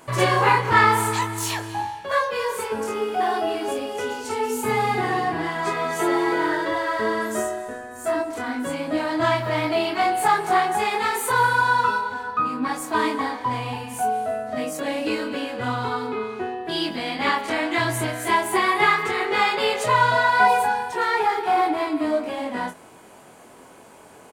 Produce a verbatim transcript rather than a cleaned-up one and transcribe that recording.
to her class. The music teacher, the music teacher said alas, said alas. Sometimes in your life and even sometimes in a song, you must find the place, place where you belong. Even after no success and after many tries, try again and you'll get us.